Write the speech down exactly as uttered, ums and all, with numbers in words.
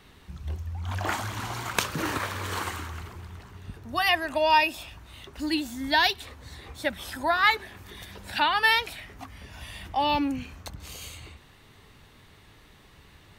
Whatever, guys. Please like, subscribe, comment. Um.